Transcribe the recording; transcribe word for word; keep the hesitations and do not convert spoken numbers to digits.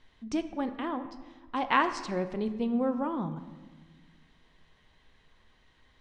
Dick went out. I asked her if anything were wrong.